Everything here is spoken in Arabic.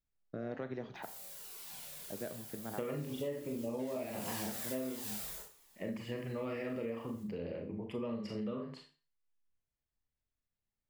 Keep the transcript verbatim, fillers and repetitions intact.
فالراجل ياخد حقه. ادائهم في الملعب طب انت حلو. شايف ان هو هنحسب، انت شايف ان هو هيقدر ياخد البطولة من سان داونز؟